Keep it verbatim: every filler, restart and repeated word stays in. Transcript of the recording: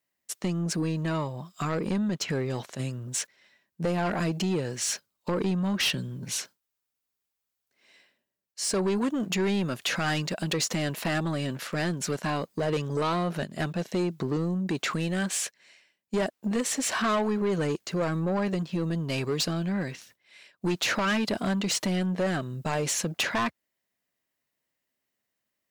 things we know are immaterial things. They are ideas or emotions. So we wouldn't dream of trying to understand family and friends without letting love and empathy bloom between us. Yet this is how we relate to our more than human neighbors on earth. We try to understand them by subtracting